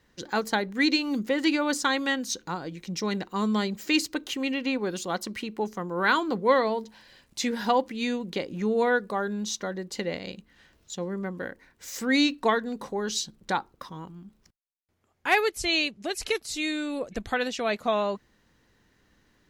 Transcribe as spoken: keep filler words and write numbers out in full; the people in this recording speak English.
outside reading, video assignments. Uh, you can join the online Facebook community where there's lots of people from around the world to help you get your garden started today. So remember, free garden course dot com. I would say let's get to the part of the show I call